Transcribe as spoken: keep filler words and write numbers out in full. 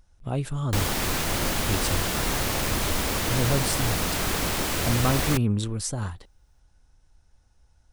By father, Peter. I had slept, and my dreams were sad.